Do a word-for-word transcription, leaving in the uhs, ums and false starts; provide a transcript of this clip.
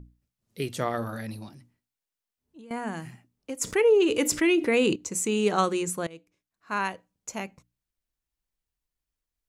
H R or anyone. Yeah, it's pretty it's pretty great to see all these like hot tech